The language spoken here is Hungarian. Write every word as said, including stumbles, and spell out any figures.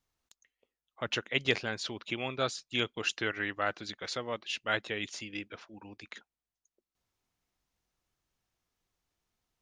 Ha csak egyetlen szót kimondasz, gyilkos törzsé változik a szavad, s bátyáid szívébe fúródik.